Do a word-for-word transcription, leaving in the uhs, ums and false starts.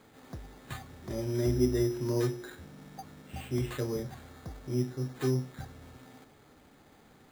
And maybe they smoke shisha with miso soup.